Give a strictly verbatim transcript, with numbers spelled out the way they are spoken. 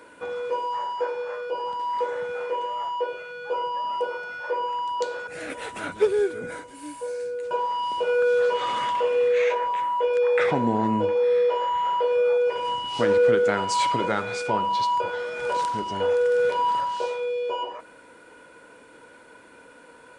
Come on. Wait, you put it down. Just put it down. It's fine. Just, just put it down.